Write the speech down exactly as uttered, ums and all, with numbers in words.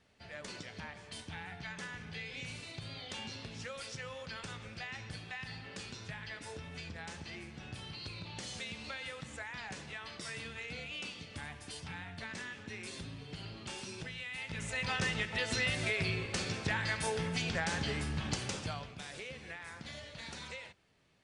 That was your I, I, I, day. Show, show, now I'm back to back. Jaga Movina day. Big for your size, young for your age. I, I, I, day. Free and you're single and you're disengaged. Jaga Movina day.